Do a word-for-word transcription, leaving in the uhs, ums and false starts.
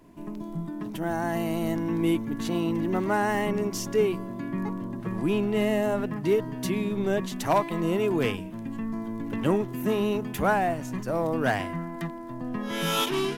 Try and make me change my mind and stay, but we never did too much talking anyway. But don't think twice, it's alright.